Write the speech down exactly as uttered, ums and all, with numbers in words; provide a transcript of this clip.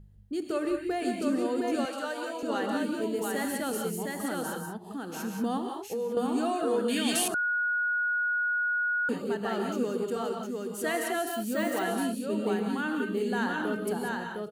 nítorí pé ìdíwọ̀n ojú ọjọ́ yóò wà ní ìpele Celsius mọ́kànlá, ṣùgbọ́n oòrùn yóò ràn ní ọ̀sán. Ìyípadà ojú ọjọ́ Celsius yóò wà ní ìpele márùnléláàádọ́ta.